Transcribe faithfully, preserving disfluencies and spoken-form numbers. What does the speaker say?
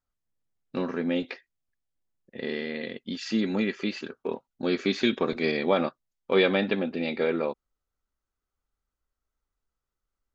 un remake. Eh, y sí, muy difícil el juego. Muy difícil porque, bueno, obviamente me tenía que ver los